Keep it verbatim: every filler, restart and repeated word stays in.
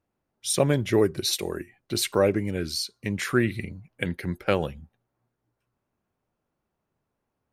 Some enjoyed this story, describing it as intriguing and compelling.